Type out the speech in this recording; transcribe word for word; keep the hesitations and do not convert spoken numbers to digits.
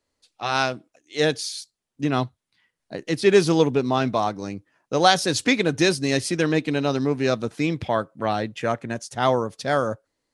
Uh, it's, you know, it's, it is a little bit mind boggling. The last, speaking of Disney, I see they're making another movie of a theme park ride, Chuck, and that's Tower of Terror.